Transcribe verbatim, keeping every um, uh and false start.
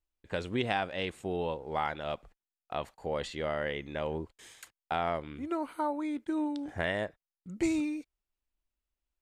because we have a full lineup. Of course, you already know. Um, you know how we do. Huh? B.